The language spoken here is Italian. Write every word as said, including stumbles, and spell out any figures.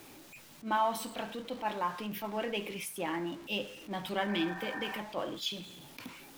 ma ho soprattutto parlato in favore dei cristiani e, naturalmente, dei cattolici.